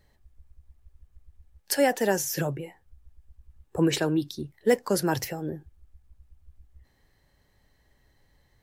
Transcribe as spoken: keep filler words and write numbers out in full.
Co ja teraz zrobię? Pomyślał Miki, lekko zmartwiony.